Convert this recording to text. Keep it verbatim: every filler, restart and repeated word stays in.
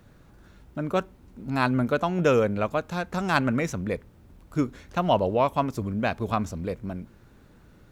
มันก็งานมันก็ต้องเดินแล้วก็ถ้าถ้างานมันไม่สำเร็จคือถ้าหมอบอกว่าความสมบูรณ์แบบคือความสำเร็จมัน